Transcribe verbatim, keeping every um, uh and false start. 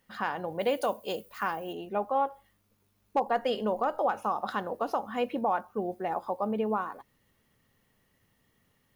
ค่ะหนูไม่ได้จบเอกไทยแล้วก็ปกติหนูก็ตรวจสอบอะค่ะหนูก็ส่งให้พี่บอสพรูฟแล้วเขาก็ไม่ได้ว่าอะไร